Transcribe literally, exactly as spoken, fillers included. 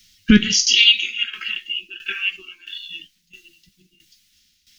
Roedd y straeon cynghorol Caerdydd mor braf o'r ymgyrchedd pan fuodd yn y digwyddiad.